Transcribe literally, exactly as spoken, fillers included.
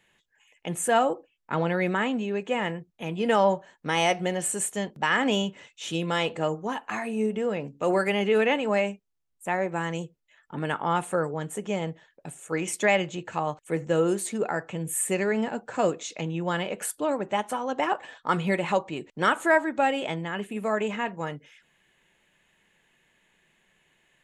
And so I want to remind you again, and you know, my admin assistant, Bonnie, she might go, what are you doing? But we're going to do it anyway. Sorry, Bonnie. I'm going to offer once again a free strategy call for those who are considering a coach and you want to explore what that's all about. I'm here to help you. Not for everybody and not if you've already had one.